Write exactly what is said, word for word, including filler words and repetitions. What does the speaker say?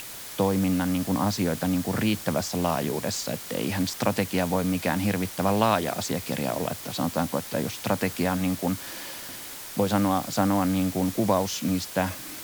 toiminnan niin kuin asioita niin kuin riittävässä laajuudessa, että eihän strategia voi mikään hirvittävän laaja asiakirja olla, että sanotaanko, että jos strategia on niin kuin, voi sanoa, sanoa niin kuin kuvaus niistä